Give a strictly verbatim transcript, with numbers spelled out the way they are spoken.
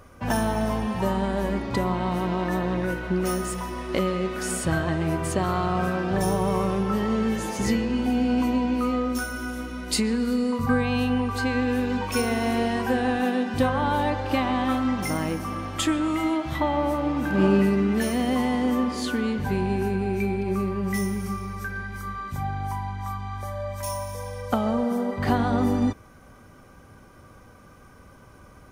And the darkness excites our warmest zeal to bring together dark and light, true holiness reveal. Oh, come.